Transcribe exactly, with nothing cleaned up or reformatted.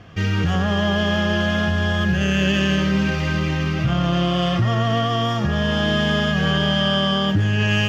아멘. 아멘.